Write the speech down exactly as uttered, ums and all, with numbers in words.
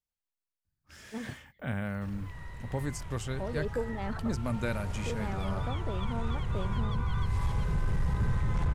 Um, opowiedz proszę, Ủa, jak, kim jest Bandera dzisiaj? Dla... Tốn tiền hơn, mất tiền hơn?